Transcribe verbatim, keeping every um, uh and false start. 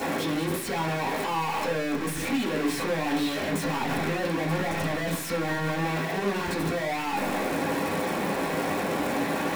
che iniziano a eh, descrivere i suoni, insomma, a fare i lavori attraverso un onomatopoea